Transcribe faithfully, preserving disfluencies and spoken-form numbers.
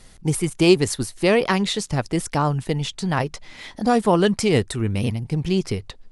Missus Davis was very anxious to have this gown finished tonight, and I volunteered to remain and complete it.